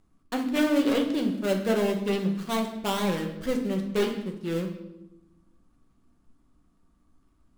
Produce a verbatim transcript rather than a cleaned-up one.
I'm really aching for a good old game of I Spy or Prisoner Safe with you.